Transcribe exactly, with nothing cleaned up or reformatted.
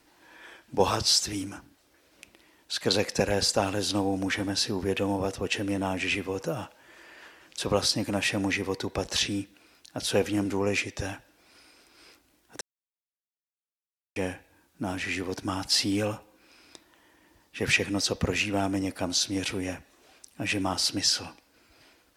bohatstvím, skrze které stále znovu můžeme si uvědomovat, o čem je náš život a co vlastně k našemu životu patří a co je v něm důležité. A že náš život má cíl, že všechno, co prožíváme, někam směřuje a že má smysl.